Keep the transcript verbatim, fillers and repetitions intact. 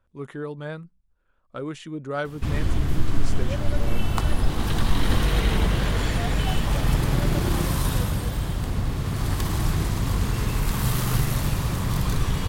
Look here, old man. I wish you would drive with Nancy to the station.